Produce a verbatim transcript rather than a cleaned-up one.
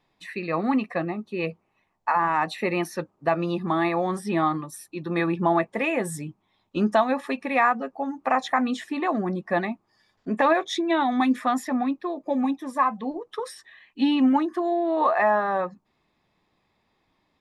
de filha única, né, que a diferença da minha irmã é onze anos e do meu irmão é treze, então eu fui criada como praticamente filha única, né? Então eu tinha uma infância muito com muitos adultos e muito uh,